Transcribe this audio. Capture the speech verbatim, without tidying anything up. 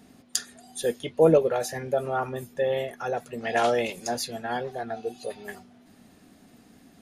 Su equipo logró ascender nuevamente a la Primera B Nacional, ganando el torneo.